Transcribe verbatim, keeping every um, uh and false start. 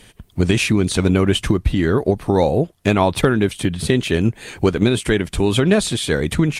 with issuance of a notice to appear or parole, and alternatives to detention with administrative tools are necessary to ensure